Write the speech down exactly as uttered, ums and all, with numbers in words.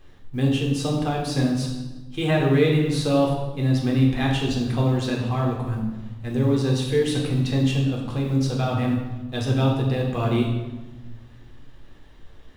mentioned some time since, he had arrayed himself in as many patches and colors as Harlequin, and there was as fierce a contention of claimants about him as about the dead body.